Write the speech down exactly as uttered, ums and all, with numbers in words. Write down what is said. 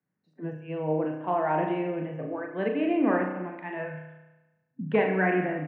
just going to see, well, what does Colorado do, and is it worth litigating, or is someone kind of getting ready to